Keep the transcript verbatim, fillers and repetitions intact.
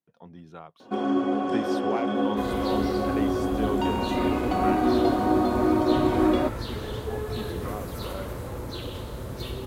on these apps. They swipe non-stop and they still get super matched.